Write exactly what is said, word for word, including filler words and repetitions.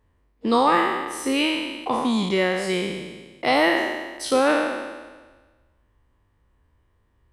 neun, zehn, auf Wiedersehen, elf, zwölf.